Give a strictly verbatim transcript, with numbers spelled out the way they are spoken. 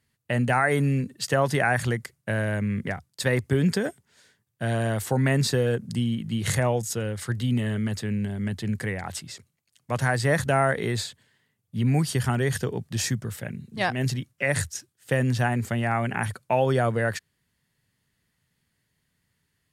En daarin stelt hij eigenlijk um, ja, twee punten. Uh, voor mensen die, die geld uh, verdienen met hun, uh, met hun creaties. Wat hij zegt daar is, je moet je gaan richten op de superfan. Ja. Dus mensen die echt fan zijn van jou en eigenlijk al jouw werk